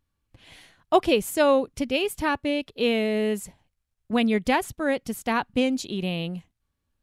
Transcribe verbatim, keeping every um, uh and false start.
Okay, so today's topic is when you're desperate to stop binge eating,